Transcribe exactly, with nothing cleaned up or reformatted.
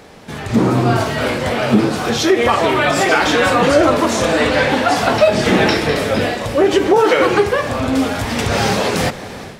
Is she fucking stashing somewhere? Where'd you put it?